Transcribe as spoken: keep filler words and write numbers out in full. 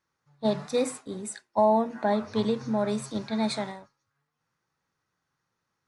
Hedges is owned by Philip Morris International.